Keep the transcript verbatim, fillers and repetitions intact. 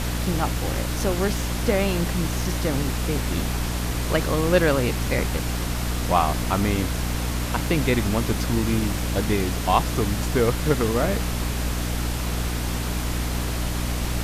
enough for it. So we're staying consistently busy. Like, literally, it's very busy. Wow. I mean, I think getting one to two leads a day is awesome still, right?